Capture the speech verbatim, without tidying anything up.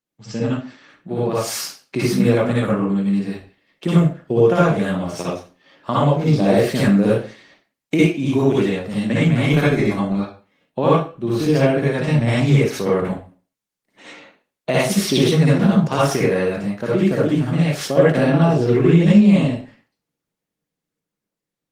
اس سے نا وہ بس کسی میرے اپنے کنٹرول میں بھی نہیں تھے. کیوں ہوتا کیا ہے ہمارے ساتھ, ہم اپنی لائف کے اندر ایک ایگو کو لے آتے ہیں, نہیں میں ہی کر کے دکھاؤں گا, اور دوسری سائڈ پہ کہتے ہیں میں ہی ایکسپرٹ ہوں. ایسی سچویشن کے اندر ہم پھنس کے رہ جاتے ہیں. کبھی کبھی ہمیں ایکسپرٹ رہنا ضروری نہیں ہے.